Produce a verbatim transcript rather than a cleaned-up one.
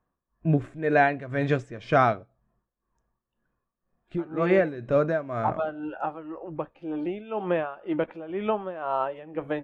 מופנה ליאנג אבנג'רס ישר. כאילו לא ילד, אתה יודע מה. אבל הוא בכללי לא מה... היא בכללי לא מהיאנג אבנג'רס.